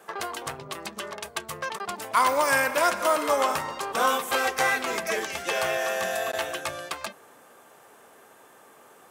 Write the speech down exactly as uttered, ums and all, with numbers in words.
àwọn ẹ̀dá kan ló wà ló ń fẹ́ ká ní kejì jẹ́.